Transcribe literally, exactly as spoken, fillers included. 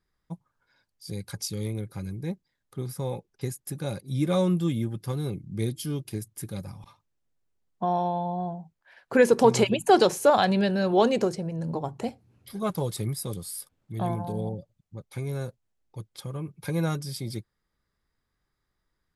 이제 같이 여행을 가는데 그래서 게스트가 이 라운드 이후부터는 매주 게스트가 나와. 어, 그래서 더 그래가지고 재밌어졌어? 아니면은 원이 더 재밌는 것 같아? 이가 더 재밌어졌어. 왜냐면 어, 너 뭐 당연한 것처럼 당연하듯이 이제